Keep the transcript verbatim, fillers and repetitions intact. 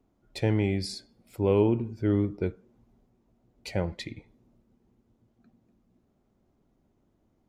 Thames flowed through the county.